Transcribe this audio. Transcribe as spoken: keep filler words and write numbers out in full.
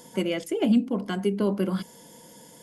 material sí es importante y todo, pero